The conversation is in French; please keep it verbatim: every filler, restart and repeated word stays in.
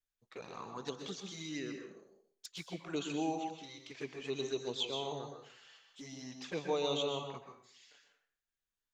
Donc, euh, on va dire tout ce qui, ce qui coupe le souffle, qui, qui fait bouger les émotions, qui te fait voyager un peu.